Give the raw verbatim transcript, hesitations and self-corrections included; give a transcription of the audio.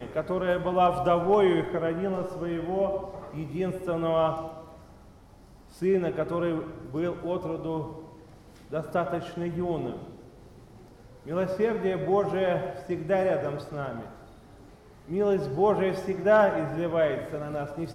которая была вдовою и хоронила своего единственного сына, который был от роду достаточно юным. Милосердие Божие всегда рядом с нами. Милость Божия всегда изливается на нас, не